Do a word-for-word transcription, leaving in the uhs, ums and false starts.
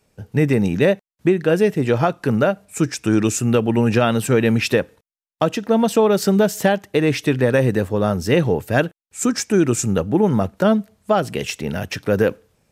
nedeniyle bir gazeteci hakkında suç duyurusunda bulunacağını söylemişti. Açıklama sonrasında sert eleştirilere hedef olan Seehofer, suç duyurusunda bulunmaktan vazgeçtiğini açıkladı.